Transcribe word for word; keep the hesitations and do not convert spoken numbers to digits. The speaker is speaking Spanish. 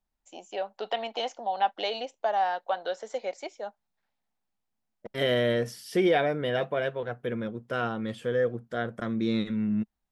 ejercicio. ¿Tú también tienes como una playlist para cuando haces ejercicio? Eh, sí, a ver, me da por épocas, pero me gusta, me suele gustar también